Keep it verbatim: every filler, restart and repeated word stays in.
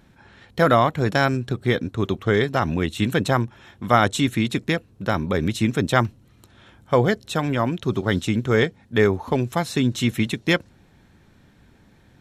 Theo đó, thời gian thực hiện thủ tục thuế giảm mười chín phần trăm và chi phí trực tiếp giảm bảy mươi chín phần trăm. Hầu hết trong nhóm thủ tục hành chính thuế đều không phát sinh chi phí trực tiếp.